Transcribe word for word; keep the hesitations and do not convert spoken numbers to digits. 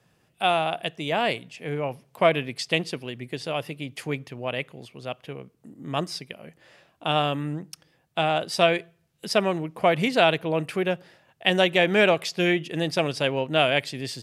uh, at The Age, who I've quoted extensively because I think he twigged to what Eccles was up to months ago. Um, uh, so someone would quote his article on Twitter and they'd go, Murdoch stooge, and then someone would say, well, no, actually this is